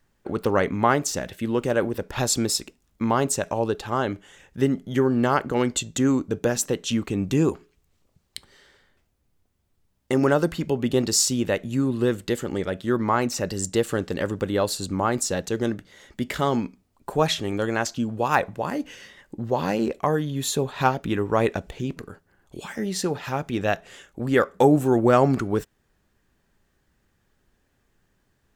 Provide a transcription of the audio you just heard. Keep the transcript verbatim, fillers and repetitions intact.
with the right mindset, if you look at it with a pessimistic mindset all the time, then you're not going to do the best that you can do. And when other people begin to see that you live differently, like your mindset is different than everybody else's mindset, they're going to become questioning. They're going to ask you, why? Why? Why are you so happy to write a paper? Why are you so happy that we are overwhelmed with